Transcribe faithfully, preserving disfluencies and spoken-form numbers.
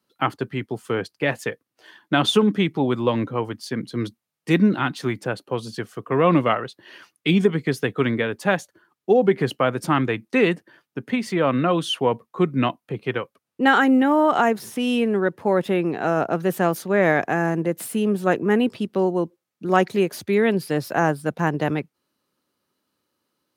after people first get it. Now, some people with long COVID symptoms didn't actually test positive for coronavirus, either because they couldn't get a test or because by the time they did, the P C R nose swab could not pick it up. Now, I know I've seen reporting uh, of this elsewhere, and it seems like many people will likely experience this as the pandemic